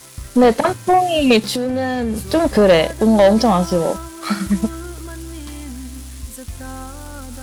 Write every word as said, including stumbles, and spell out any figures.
근데 땅콩이 주는 좀 그래. 뭔가 엄청 아쉬워.